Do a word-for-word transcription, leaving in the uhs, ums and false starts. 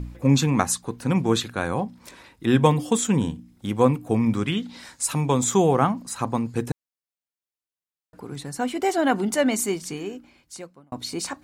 공식 마스코트는 무엇일까요? 일 번 호순이, 이 번 곰돌이, 삼 번 수호랑, 사 번 베트남. 고르셔서 휴대전화 문자메시지 지역번호 없이 샵